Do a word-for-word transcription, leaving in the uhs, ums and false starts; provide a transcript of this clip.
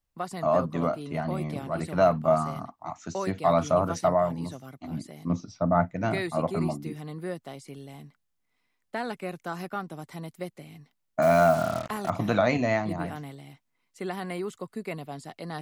أقضي وقت يعني وبعد كده أبقى في الصيف على شهر سبعة ونص يعني نص سبعة كده أروح المالديف. Tällä kertaa he kantavat hänet veteen. آه، أخذ العيلة يعني عادي. Sillä hän ei usko kykenevänsä enää